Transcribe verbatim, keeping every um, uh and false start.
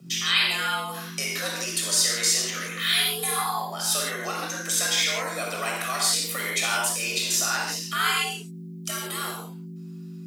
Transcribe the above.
I know. It could lead to a serious injury. I know. So you're one hundred percent sure you have the right car seat for your child's age and size? I don't know.